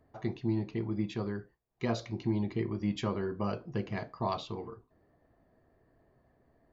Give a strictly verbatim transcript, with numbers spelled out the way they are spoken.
can communicate with each other, guests can communicate with each other, but they can't cross over.